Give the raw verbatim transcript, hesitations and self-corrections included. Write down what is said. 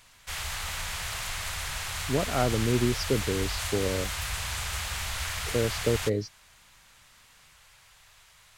What are the movie switchers for Aristoteles?